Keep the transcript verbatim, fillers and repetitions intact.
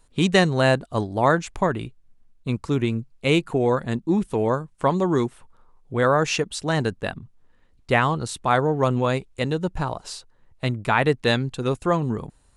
He then led a large party, including Acor and Uthor, from the roof, where our ships landed them, down a spiral runway into the palace, and guided them to the throne room.